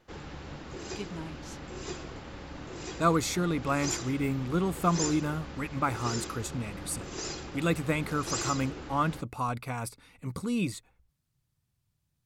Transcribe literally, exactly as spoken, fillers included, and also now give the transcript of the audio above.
Good night. That was Shirley Blanche reading Little Thumbelina, written by Hans Christian Andersen. We'd like to thank her for coming onto the podcast, and please